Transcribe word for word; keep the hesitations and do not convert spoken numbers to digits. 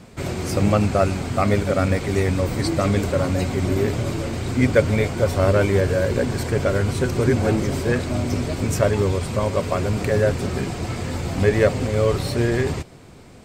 संबंध तामील कराने के लिए, नोटिस तामील कराने के लिए ई तकनीक का सहारा लिया जाएगा, जिसके कारण से त्वरित गति से इन सारी व्यवस्थाओं का पालन किया जा सके। मेरी अपनी ओर से